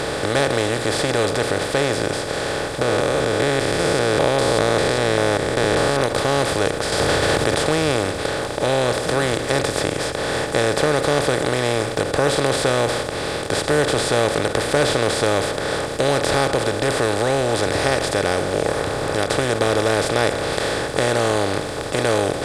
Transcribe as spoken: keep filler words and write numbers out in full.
met me, you can see those different phases. Internal conflicts between all three entities. And internal conflict meaning the personal self, the spiritual self, and the professional self on top of the different roles and hats that I wore. You know, I tweeted about it last night. And, um, you know,